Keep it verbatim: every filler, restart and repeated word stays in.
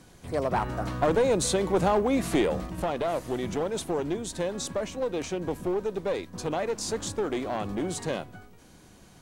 feel about them. Are they in sync with how we feel? Find out when you join us for a News ten special edition before the debate tonight at six thirty on News ten.